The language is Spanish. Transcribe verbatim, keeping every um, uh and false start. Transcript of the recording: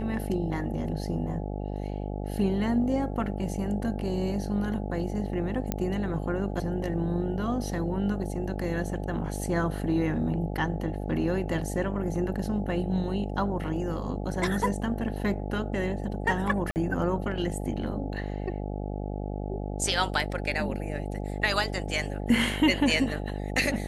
a Finlandia, alucina. Finlandia porque siento que es uno de los países, primero, que tiene la mejor educación del mundo, segundo, que siento que debe ser demasiado frío y a mí me encanta el frío, y tercero, porque siento que es un país muy aburrido, o sea, no sé, es tan perfecto que debe ser tan aburrido, algo por el estilo. Sí, va a un país porque era aburrido, ¿viste? No, igual te entiendo, te entiendo.